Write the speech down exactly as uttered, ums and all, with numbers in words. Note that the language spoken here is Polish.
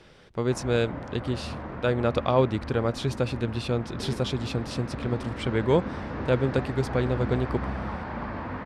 powiedzmy jakieś, dajmy na to Audi, które ma trzysta siedemdziesiąt, trzysta sześćdziesiąt tysięcy kilometrów przebiegu, to ja bym takiego spalinowego nie kupił.